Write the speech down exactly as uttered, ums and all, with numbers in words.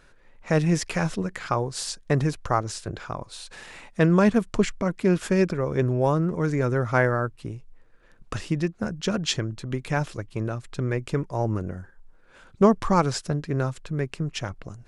had his Catholic house and his Protestant house, and might have pushed Barkilphedro in one or the other hierarchy, but he did not judge him to be Catholic enough to make him almoner, nor Protestant enough to make him chaplain.